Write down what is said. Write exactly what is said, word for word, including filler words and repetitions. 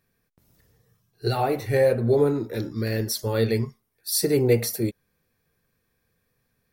Light haired woman and man smiling, sitting next to each other.